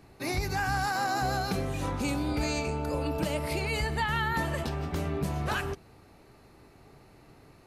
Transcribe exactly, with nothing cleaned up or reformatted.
Y mi complejidad.